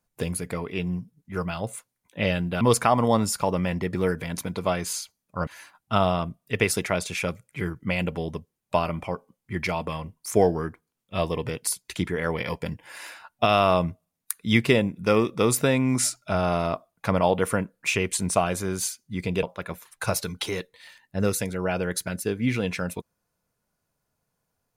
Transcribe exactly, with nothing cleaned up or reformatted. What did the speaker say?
things that go in your mouth. And the uh, most common one is called a mandibular advancement device, or um, it basically tries to shove your mandible, the bottom part, your jawbone, forward a little bit to keep your airway open. Um, you can, those, those things uh, come in all different shapes and sizes. You can get like a custom kit, and those things are rather expensive. Usually insurance will